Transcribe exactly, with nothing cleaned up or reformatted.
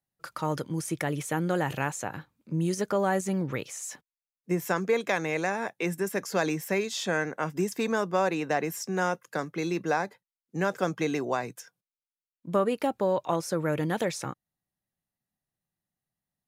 called Musicalizando la Raza, Musicalizing Race. The San Piel Canela is the sexualization of this female body that is not completely black, not completely white. Bobby Capó also wrote another song.